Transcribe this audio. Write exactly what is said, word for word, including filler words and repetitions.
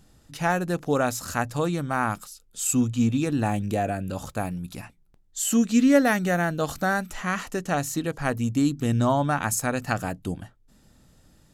کرد پر از خطای مغز سوگیری لنگر انداختن میگن. سوگیری لنگر انداختن تحت تأثیر پدیده‌ای به نام اثر تقدمه.